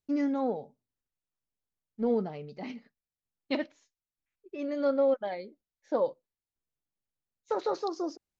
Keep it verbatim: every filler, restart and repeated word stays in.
犬の脳内みたいなやつ。犬の脳内。そう。そうそうそうそうそう。